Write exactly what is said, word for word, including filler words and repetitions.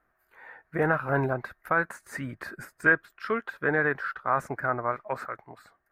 Wer nach Rheinland-Pfalz zieht, ist selbst schuld, wenn er den Straßenkarneval aushalten muss.